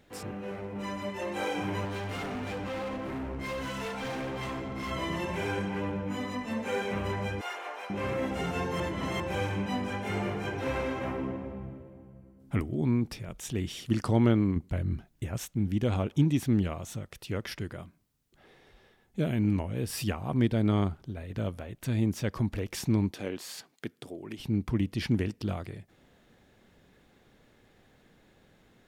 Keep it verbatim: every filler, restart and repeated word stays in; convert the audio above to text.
Hallo und herzlich willkommen beim ersten Widerhall in diesem Jahr, sagt Jörg Stöger. Ja, ein neues Jahr mit einer leider weiterhin sehr komplexen und teils bedrohlichen politischen Weltlage.